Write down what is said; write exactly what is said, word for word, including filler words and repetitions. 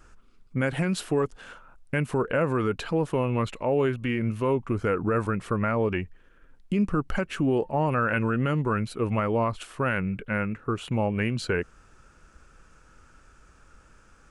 and that henceforth and forever the telephone must always be invoked with that reverent formality, in perpetual honor and remembrance of my lost friend and her small namesake.